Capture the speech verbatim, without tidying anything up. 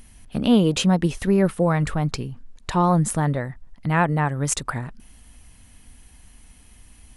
In age, he might be three or four and twenty, tall and slender, an out-and-out aristocrat.